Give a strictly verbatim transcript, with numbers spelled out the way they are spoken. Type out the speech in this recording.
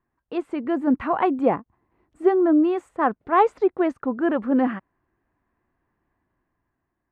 एसे गोजोनथाव आइडिया। जों नोंनि सारप्राइज रिक्वेस्टखौ गोरोबहोनो हा